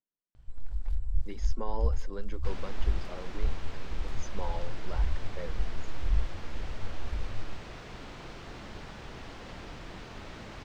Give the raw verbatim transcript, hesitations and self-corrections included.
These small cylindrical bunches are winged with small black berries.